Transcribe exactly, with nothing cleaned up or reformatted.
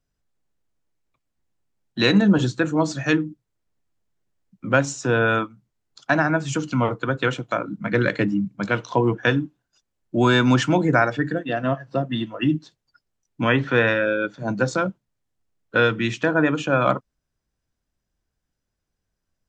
لان الماجستير في مصر حلو. بس آه، انا عن نفسي شفت المرتبات يا باشا بتاع المجال الاكاديمي، مجال قوي وحلو ومش مجهد على فكره. يعني واحد صاحبي معيد، معيد في في هندسه، آه، بيشتغل يا باشا